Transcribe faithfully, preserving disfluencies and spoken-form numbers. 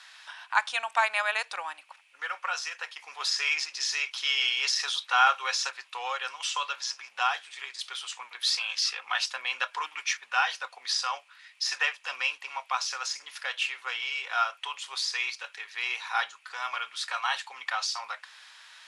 aqui no painel eletrônico. Primeiro é um prazer estar aqui com vocês e dizer que esse resultado, essa vitória, não só da visibilidade do direito das pessoas com deficiência, mas também da produtividade da comissão, se deve também, tem uma parcela significativa aí a todos vocês da T V, Rádio Câmara, dos canais de comunicação da